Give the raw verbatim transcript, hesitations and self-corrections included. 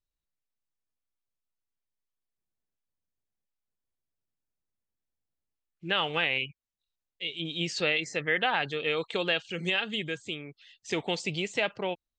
Não, é. E- e Isso é, isso é verdade. É o que eu levo pra minha vida, assim. Se eu conseguir ser aprovado